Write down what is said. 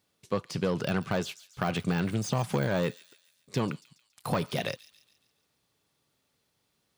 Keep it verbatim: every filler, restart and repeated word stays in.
Facebook to build enterprise project management software. I don't quite get it.